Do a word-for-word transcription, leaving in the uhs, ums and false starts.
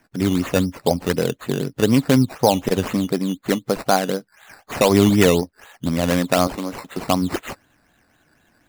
Para mim foi muito bom ter, ter, para mim foi muito bom ter assim um bocadinho de tempo para estar só eu e eu, nomeadamente a nossa uma situação muito